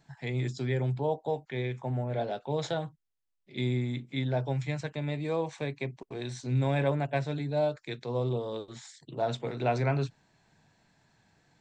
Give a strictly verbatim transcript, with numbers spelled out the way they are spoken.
eh, estudiar un poco, que cómo era la cosa. Y, y la confianza que me dio fue que pues no era una casualidad que todos los las, las grandes